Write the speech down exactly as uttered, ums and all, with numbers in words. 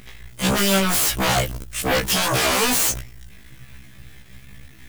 It means, what, fourteen days?